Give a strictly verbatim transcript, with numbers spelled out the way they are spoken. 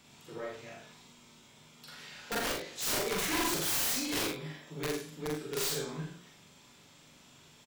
the right hand. Okay, so in terms of seating with, with the bassoon,